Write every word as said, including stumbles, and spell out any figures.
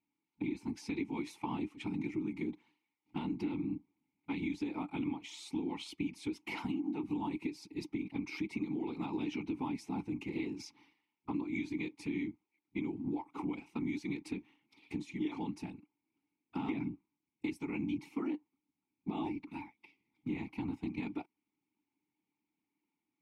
I use like City Voice five, which I think is really good. And um, I use it at a much slower speed. So it's kind of like it's, it's being, I'm treating it more like that leisure device that I think it is. I'm not using it to, you know, work with. I'm using it to consume yeah. content. Um, yeah. Is there a need for it? Well, laid back. Yeah, kind of thing, yeah. But